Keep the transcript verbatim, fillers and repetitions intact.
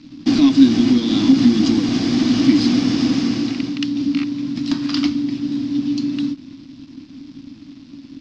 Confident that we'll uh, hope you enjoy it. Peace.